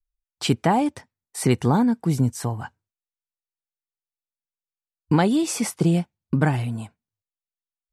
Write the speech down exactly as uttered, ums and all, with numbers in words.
Читает Светлана Кузнецова. Моей сестре Брайоне.